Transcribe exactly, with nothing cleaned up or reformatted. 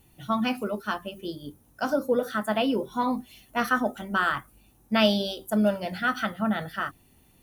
ห้องให้คุณลูกค้าฟรีๆก็คือคุณลูกค้าจะได้อยู่ห้องราคา หกพัน บาทในจำนวนเงิน ห้าพัน เท่านั้นค่ะ